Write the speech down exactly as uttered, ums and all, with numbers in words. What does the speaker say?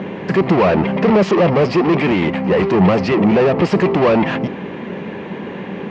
Persekutuan termasuklah masjid negeri, iaitu Masjid Wilayah Persekutuan